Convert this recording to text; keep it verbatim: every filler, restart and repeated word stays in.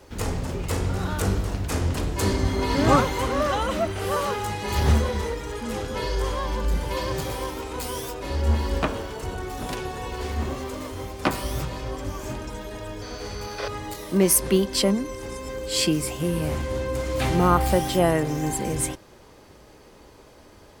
Miss Beecham, she's here. Martha Jones is here.